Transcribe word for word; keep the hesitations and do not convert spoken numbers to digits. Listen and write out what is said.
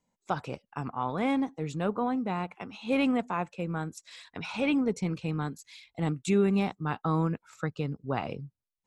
fuck it. I'm all in. There's no going back. I'm hitting the five K months. I'm hitting the ten K months, and I'm doing it my own freaking way.